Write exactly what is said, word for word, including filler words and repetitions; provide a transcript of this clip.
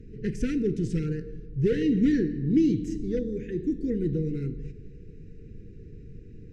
example tusale they will meet iyagu waxay ku kulmi doonaan